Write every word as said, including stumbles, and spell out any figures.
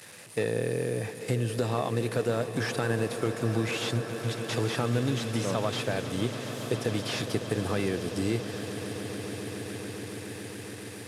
Ee, henüz daha Amerika'da üç tane network'ün bu iş için çalışanlarının ciddi savaş verdiği ve tabii ki şirketlerin hayır dediği